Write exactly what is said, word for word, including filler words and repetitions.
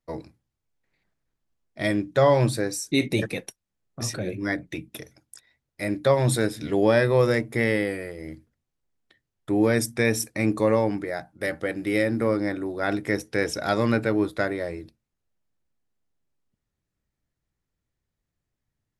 Entonces, Y ticket. Ok. sí, un ticket. Entonces, luego de que tú estés en Colombia, dependiendo en el lugar que estés, ¿a dónde te gustaría ir?